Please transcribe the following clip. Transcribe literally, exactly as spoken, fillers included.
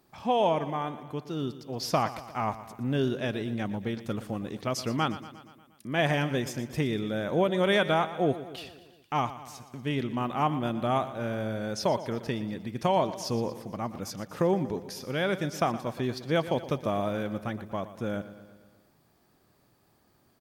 Har man gått ut och sagt att nu är det inga mobiltelefoner i klassrummen med hänvisning till eh, ordning och reda och att vill man använda eh, saker och ting digitalt så får man använda sina Chromebooks. Och det är rätt intressant varför just vi har fått detta eh, med tanke på att eh,